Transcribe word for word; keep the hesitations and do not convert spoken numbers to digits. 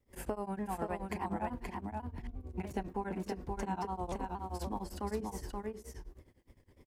phone or phone, web camera, web camera. It's important, it's important to tell, tell small stories, stories.